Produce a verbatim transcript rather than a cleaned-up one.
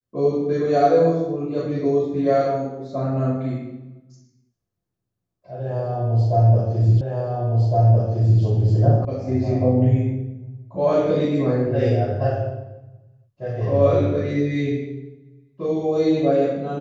तो तेरे को याद है वो स्कूल की अपनी दोस्त थी यार, वो मुस्कान नाम की। अरे हाँ, मुस्कान पतली सी अरे हाँ मुस्कान पतली सी छोटी सी ना। पतली सी हाँ। बौनी। कॉल करी थी भाई। अरे यार हर क्या कह रही थी? कॉल करी थी। तो वही भाई अपना